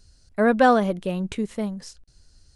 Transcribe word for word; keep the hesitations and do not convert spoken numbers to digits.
Arabella had gained two things.